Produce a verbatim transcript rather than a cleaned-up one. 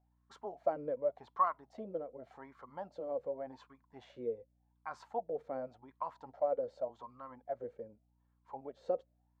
Sport Fan Network is proudly teaming up with Free for Mental Health Awareness Week this year. As football fans, we often pride ourselves on knowing everything, from which substance